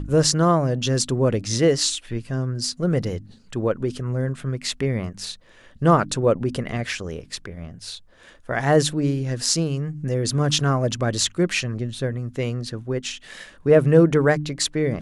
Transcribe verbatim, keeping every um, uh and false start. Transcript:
Thus, knowledge as to what exists becomes limited to what we can learn from experience, not to what we can actually experience. For as we have seen, there is much knowledge by description concerning things of which we have no direct experience.